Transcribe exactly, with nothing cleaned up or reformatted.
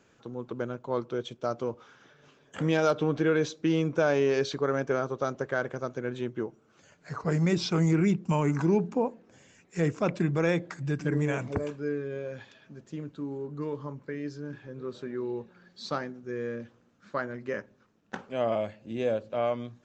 molto ben accolto e accettato, mi ha dato un'ulteriore spinta e sicuramente mi ha dato tanta carica, tanta energia in più. Ecco, hai messo in ritmo il gruppo e hai fatto il break determinante. You allowed the, the team to go on pace and also you signed the final gap. Uh, yes. Um...